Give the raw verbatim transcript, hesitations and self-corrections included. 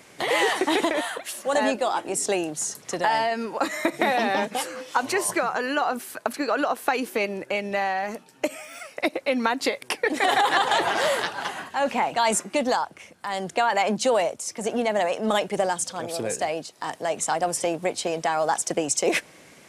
What have um, you got up your sleeves today? Um, I've just got a lot of I've got a lot of faith in in uh, in magic. OK, guys, good luck and go out there, enjoy it, because you never know, it might be the last time Absolutely. You're on the stage at Lakeside. Obviously, Richie and Daryl, that's to these two.